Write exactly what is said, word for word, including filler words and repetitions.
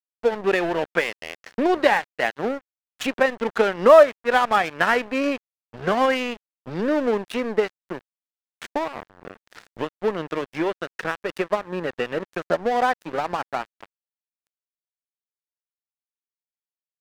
fonduri europene. Nu de astea, nu? Ci pentru că noi, firea mai naibii, noi nu muncim destul. Vă spun, într-o zi o să crape ceva în mine de nervi și o să mor aici la masa asta.